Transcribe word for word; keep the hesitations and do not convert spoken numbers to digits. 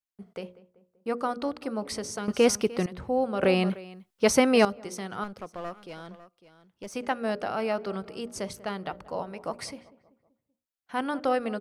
joka on tutkimuksessaan keskittynyt huumoriin ja semioottiseen antropologiaan ja sitä myötä ajautunut itse stand-up-koomikoksi. Hän on toiminut